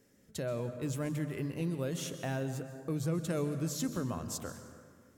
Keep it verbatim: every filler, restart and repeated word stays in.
Ozoto is rendered in English as Ozoto the Super Monster.